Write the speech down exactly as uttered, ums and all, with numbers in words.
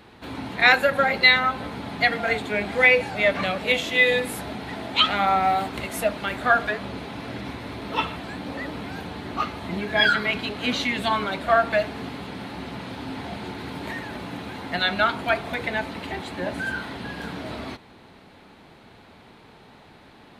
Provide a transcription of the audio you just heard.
As of right now, everybody's doing great. We have no issues, uh, except my carpet. And you guys are making issues on my carpet. And I'm not quite quick enough to catch this.